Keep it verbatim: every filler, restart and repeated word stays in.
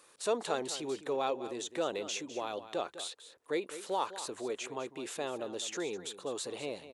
Sometimes he would go out with his gun and shoot wild ducks, great flocks of which might be found on the streams close at hand.